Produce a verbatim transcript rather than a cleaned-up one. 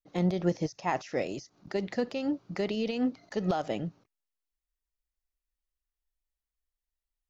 ended with his catchphrase, "Good cooking, good eating, good loving."